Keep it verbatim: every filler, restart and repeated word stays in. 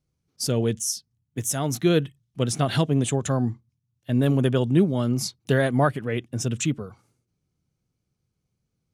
So it's it sounds good, but it's not helping the short term. And then when they build new ones, they're at market rate instead of cheaper.